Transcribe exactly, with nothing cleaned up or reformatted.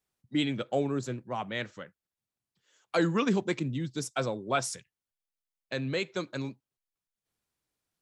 meaning the owners and Rob Manfred. I really hope they can use this as a lesson and make them and